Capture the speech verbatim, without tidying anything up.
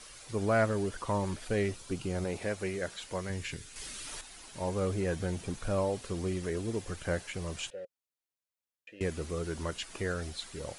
The latter, with calm faith, began a heavy explanation, although he had been compelled to leave a little protection of stone. He had devoted much care and skill.